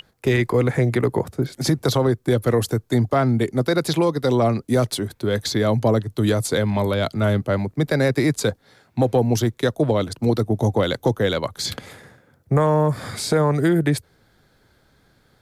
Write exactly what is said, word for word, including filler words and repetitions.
keikoille henkilökohtaisesti. Sitten sovittiin ja perustettiin bändi. No teidät siis luokitellaan jats-yhtyeeksi ja on palkittu jats-Emmalle ja näin päin, mutta miten Eeti itse mopon musiikkia kuvailisit muuten kuin kokeile, kokeilevaksi? No se on yhdist...